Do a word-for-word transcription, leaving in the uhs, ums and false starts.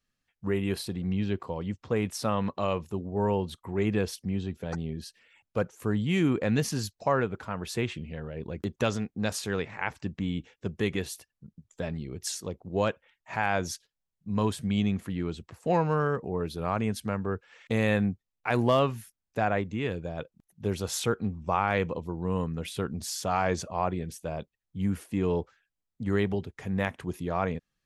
Radio City Music Hall. You've played some of the world's greatest music venues. But for you, and this is part of the conversation here, right? Like, it doesn't necessarily have to be the biggest venue. It's like, what has most meaning for you as a performer or as an audience member? And I love that idea that there's a certain vibe of a room, there's certain size audience that you feel you're able to connect with the audience.